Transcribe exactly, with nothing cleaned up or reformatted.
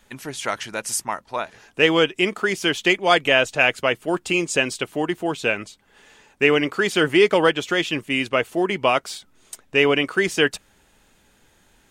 infrastructure, that's a smart play. They would increase their statewide gas tax by fourteen cents to forty-four cents. They would increase their vehicle registration fees by forty bucks. They would increase their t-